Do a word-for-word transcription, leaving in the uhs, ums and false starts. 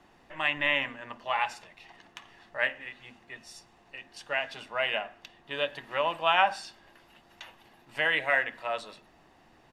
my name in the plastic, right? It, it's, it scratches right up. Do that to Gorilla Glass, very hard to cause a